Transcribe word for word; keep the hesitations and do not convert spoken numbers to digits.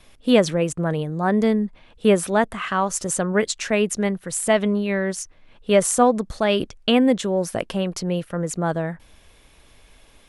He has raised money in London. He has let the house to some rich tradesmen for seven years. He has sold the plate and the jewels that came to me from his mother.